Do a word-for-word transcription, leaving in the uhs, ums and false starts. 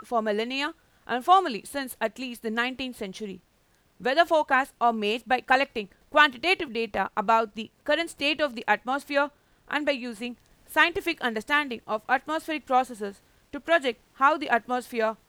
for millennia and formally since at least the nineteenth century. Weather forecasts are made by collecting quantitative data about the current state of the atmosphere and by using scientific understanding of atmospheric processes to project how the atmosphere